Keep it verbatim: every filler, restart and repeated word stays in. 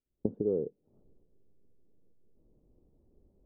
面白い。